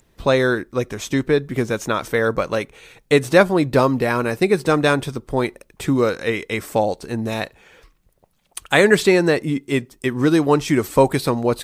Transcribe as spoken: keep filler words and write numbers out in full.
player, like they're stupid, because that's not fair, but like it's definitely dumbed down. I think it's dumbed down to the point to a, a, a fault in that I understand that you, it it really wants you to focus on what's